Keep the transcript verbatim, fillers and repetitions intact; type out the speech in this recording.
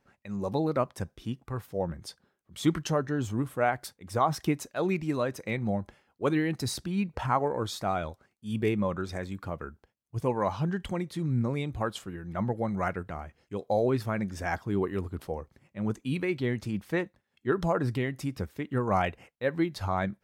and level it up to peak performance. From superchargers, roof racks, exhaust kits, L E D lights, and more, whether you're into speed, power, or style, eBay Motors has you covered. With over one hundred twenty-two million parts for your number one ride or die, you'll always find exactly what you're looking for. And with eBay Guaranteed Fit, your part is guaranteed to fit your ride every time,